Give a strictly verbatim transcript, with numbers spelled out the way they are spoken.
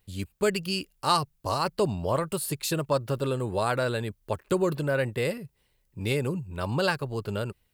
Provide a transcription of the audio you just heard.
ఇప్పటికీ ఆ పాత మొరటు శిక్షణ పద్ధతులను వాడాలని పట్టుబడుతున్నారంటే నేను నమ్మలేకపోతున్నాను.